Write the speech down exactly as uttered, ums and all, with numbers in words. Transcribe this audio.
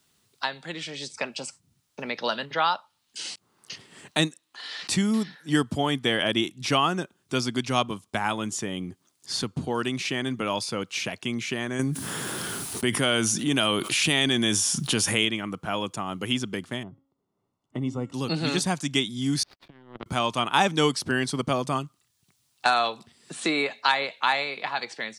I'm pretty sure she's gonna just gonna make a lemon drop. And to your point there, Eddie, John does a good job of balancing supporting Shannon, but also checking Shannon. Because, you know, Shannon is just hating on the Peloton, but he's a big fan. And he's like, look, mm-hmm. you just have to get used to the Peloton. I have no experience with the Peloton. Oh, see, I, I have experience